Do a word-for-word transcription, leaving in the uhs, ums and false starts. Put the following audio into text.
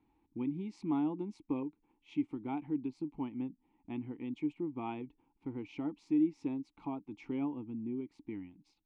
When he smiled and spoke, she forgot her disappointment, and her interest revived, for her sharp city sense caught the trail of a new experience.